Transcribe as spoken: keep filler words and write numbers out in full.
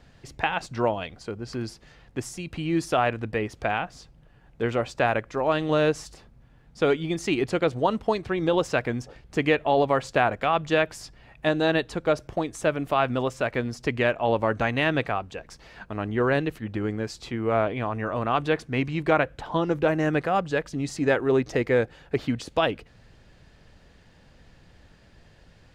pass drawing. So this is the C P U side of the base pass. There's our static drawing list. So you can see it took us one point three milliseconds to get all of our static objects, and then it took us zero point seven five milliseconds to get all of our dynamic objects. And on your end, if you're doing this to uh, you know, on your own objects, maybe you've got a ton of dynamic objects and you see that really take a, a huge spike.